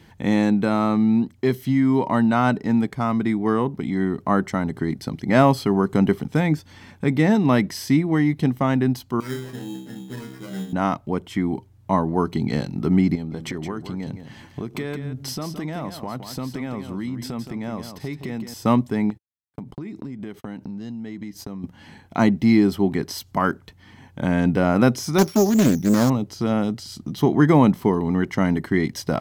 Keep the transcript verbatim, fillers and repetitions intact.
And um, if you are not in the comedy world, but you are trying to create something else or work on different things, again, like see where you can find inspiration, not what you are working in, the medium that you're working in. Look at something else, watch something else, read something else, take in something completely different, and then maybe some ideas will get sparked. And uh, that's that's what we need, you know. That's uh, it's it's what we're going for when we're trying to create stuff.